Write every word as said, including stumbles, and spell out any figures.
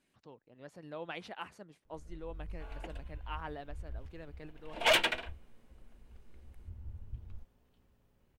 اختار يعني مثلا اللي هو معيشه احسن، مش قصدي اللي هو مكان مثلا مكان اعلى مثلا او كده، بتكلم ان هو